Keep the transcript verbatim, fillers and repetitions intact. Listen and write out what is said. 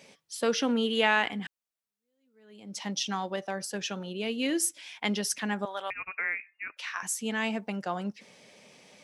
social media and really, really intentional with our social media use and just kind of a little Cassie and I have been going through